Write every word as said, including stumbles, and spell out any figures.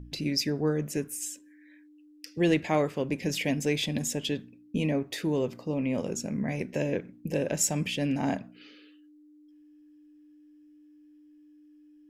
to use your words, it's really powerful because translation is such a, you know, tool of colonialism, right? The the assumption that